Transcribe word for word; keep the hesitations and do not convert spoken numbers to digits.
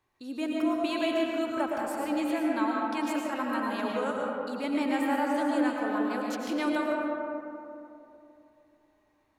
इभेन्टखौ बेबायदि गोब्राब थासारिनि जाहोनाव केन्सेल खालामनांनायावबो इभेन्ट मेनेजारआ जोंनि रांखौ लांनायाव थिखिनियाव दं।